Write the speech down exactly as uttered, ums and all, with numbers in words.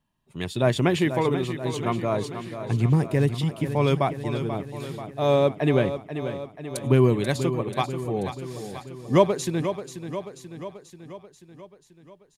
from yesterday. So make sure you follow us on Instagram, guys, and you might get a cheeky follow back. You know. Uh, anyway, anyway, anyway, where were we? Let's talk about the back four. Robertson and Robertson and Robertson and Robertson and Robertson and Robertson and Robertson.